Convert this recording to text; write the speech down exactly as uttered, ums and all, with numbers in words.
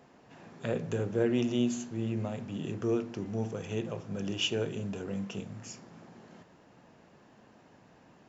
at the very least we might be able to move ahead of Malaysia in the rankings